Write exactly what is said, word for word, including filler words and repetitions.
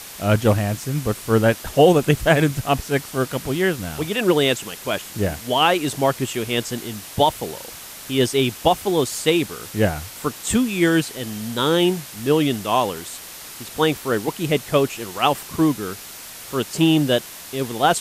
uh, Johansson, but for that hole that they've had in top six for a couple years now. Well, you didn't really answer my question. Yeah. Why is Marcus Johansson in Buffalo? He is a Buffalo Sabre. Yeah. For two years and nine million dollars. He's playing for a rookie head coach in Ralph Kruger for a team that over the last